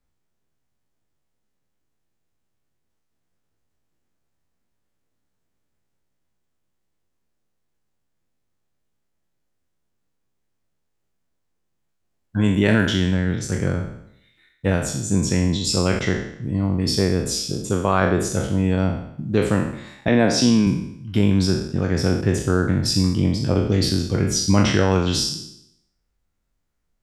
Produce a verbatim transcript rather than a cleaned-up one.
I mean, the energy in there is like a yeah, it's, it's insane. It's just electric. You know, when they say it's it's a vibe, it's definitely uh, different. I mean, I've seen games at, like I said, Pittsburgh, and I've seen games in other places, but it's Montreal is just